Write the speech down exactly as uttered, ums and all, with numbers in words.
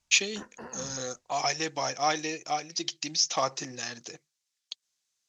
Şey, e, aile bay aile ailece gittiğimiz tatillerde.